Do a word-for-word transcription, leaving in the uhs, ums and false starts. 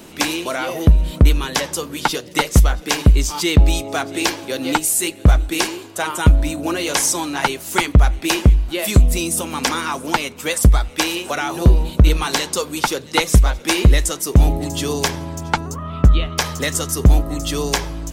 papi. But I hope they my letter reach your decks, papi. It's J B, papi. Your knee sick, papi. Tantan B, one of your son, now a friend, papi. Few things on my mind I want address, papi. But I hope they my letter reach your decks, papi. Letter to Uncle Joe. Yeah. Letter to Uncle Joe.